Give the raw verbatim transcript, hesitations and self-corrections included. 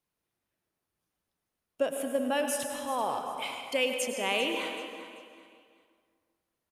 But for the most part, day to day,